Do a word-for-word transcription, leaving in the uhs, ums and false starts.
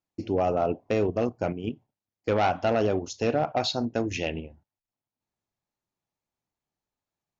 Situada al peu del camí que va de la Llagostera a Santa Eugènia.